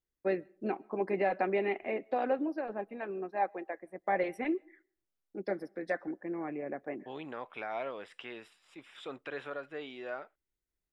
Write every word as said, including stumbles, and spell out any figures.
pues no, como que ya también eh, eh, todos los museos al final uno se da cuenta que se parecen, entonces pues ya como que no valía la pena. Uy, no, claro, es que si son tres horas de ida.